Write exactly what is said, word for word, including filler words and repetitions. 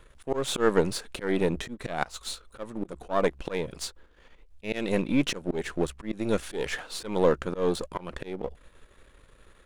Four servants carried in two casks covered with aquatic plants, and in each of which was breathing a fish similar to those on the table.